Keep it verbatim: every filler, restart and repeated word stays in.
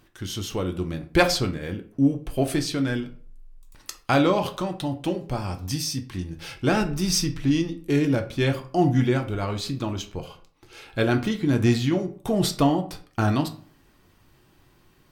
que ce soit le domaine personnel ou professionnel. Alors, qu'entend-on par discipline? La discipline est la pierre angulaire de la réussite dans le sport. Elle implique une adhésion constante à un ensemble